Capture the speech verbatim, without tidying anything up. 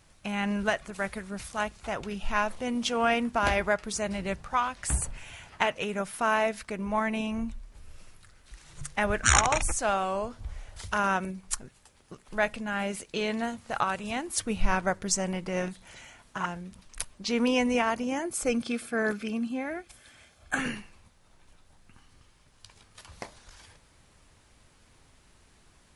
And let the record reflect that we have been joined by Representative Prox at eight oh five. Good morning. I would also um, recognize in the audience, we have Representative um, Jimmy in the audience. Thank you for being here.